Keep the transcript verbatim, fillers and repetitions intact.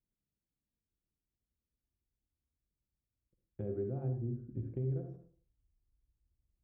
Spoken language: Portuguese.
É verdade, isso, isso que é engraçado.